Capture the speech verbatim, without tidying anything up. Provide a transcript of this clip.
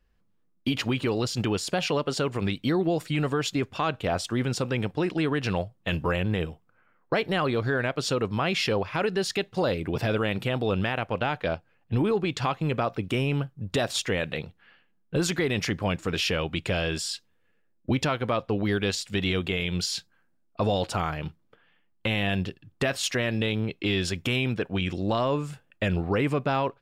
Each week you'll listen to a special episode from the Earwolf University of Podcast, or even something completely original and brand new. Right now you'll hear an episode of my show, How Did This Get Played?, with Heather Ann Campbell and Matt Apodaca, and we will be talking about the game Death Stranding. Now, this is a great entry point for the show because we talk about the weirdest video games of all time, and Death Stranding is a game that we love and rave about,